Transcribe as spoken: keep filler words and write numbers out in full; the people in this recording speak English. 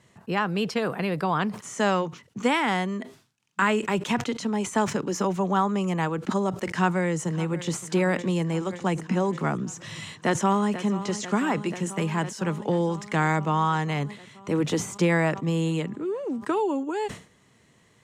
Yeah, me too. Anyway, go on. So then I, I kept it to myself. It was overwhelming, and I would pull up the covers, and they would just stare at me, and they looked like pilgrims. That's all I can describe, because they had sort of old garb on, and they would just stare at me and, ooh, go away.